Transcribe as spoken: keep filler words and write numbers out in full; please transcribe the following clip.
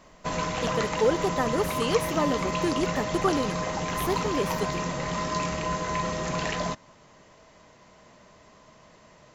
ఇక్కడ కోల్కతాలో సేల్స్ వాళ్ళ ఒత్తిడి తట్టుకోలేను, అసహ్యం వేస్తుంది.